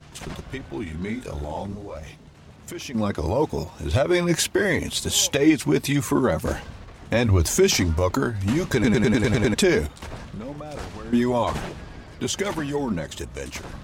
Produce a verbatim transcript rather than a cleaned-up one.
but the people you meet along the way. Fishing like a local is having an experience that stays with you forever. And with Fishing Booker, you can too, no matter where you are. Discover your next adventure.